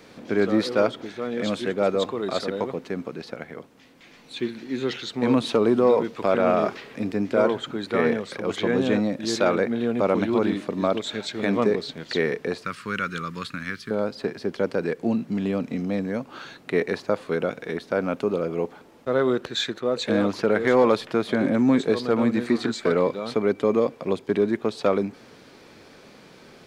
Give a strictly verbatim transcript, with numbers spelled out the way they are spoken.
periodista, hemos llegado hace poco tiempo de Sarajevo. Hemos salido para intentar que el oslobođenje sale, para mejor informar gente que está fuera de la Bosnia y Herzegovina. Se, se trata de un millón y medio que está fuera, está en toda la Europa. En el Sarajevo la situación es muy, está muy difícil, pero sobre todo los periódicos salen